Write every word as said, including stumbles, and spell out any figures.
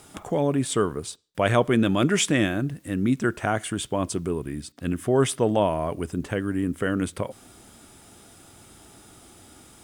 quality service by helping them understand and meet their tax responsibilities and enforce the law with integrity and fairness to all.